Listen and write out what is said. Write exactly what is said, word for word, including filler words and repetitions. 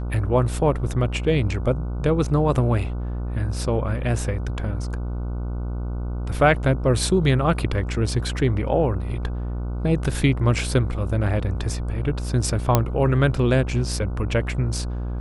and one fought with much danger, but there was no other way, and so I essayed the task. The fact that Barsoomian architecture is extremely ornate made the feat much simpler than I had anticipated, since I found ornamental ledges and projections